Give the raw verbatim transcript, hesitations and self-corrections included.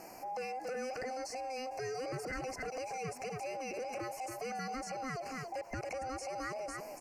Conhecimento, as áreas de defesa que tem no sistema nacional.